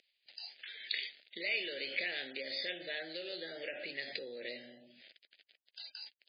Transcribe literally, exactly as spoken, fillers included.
Lei lo ricambia salvandolo da un rapinatore.